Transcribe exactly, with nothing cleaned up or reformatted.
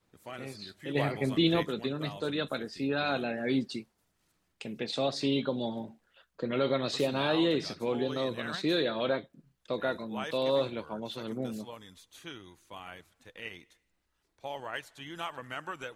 Es, él es argentino, pero tiene una historia parecida a la de Avicii, que empezó así como que no lo conocía nadie y se fue volviendo conocido y ahora toca con todos los famosos del mundo. Paul writes, "Do you not remember that